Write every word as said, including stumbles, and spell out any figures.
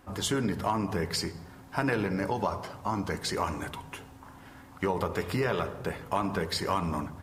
Annatte synnit anteeksi, hänelle ne ovat anteeksi annetut. Jolta te kiellätte anteeksi annon,